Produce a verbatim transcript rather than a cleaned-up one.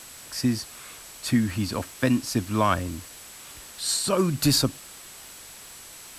to his offensive line. So disappointing.